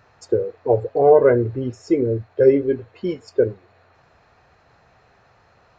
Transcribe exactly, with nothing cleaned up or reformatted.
Of R and B singer David Peaston.